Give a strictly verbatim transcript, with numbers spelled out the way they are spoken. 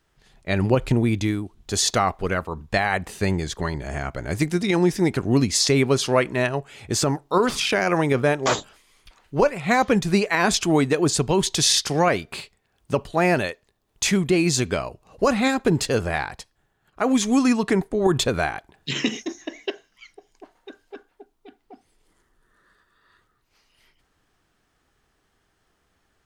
And what can we do to stop whatever bad thing is going to happen? I think that the only thing that could really save us right now is some earth-shattering event like what happened to the asteroid that was supposed to strike the planet two days ago? What happened to that? I was really looking forward to that.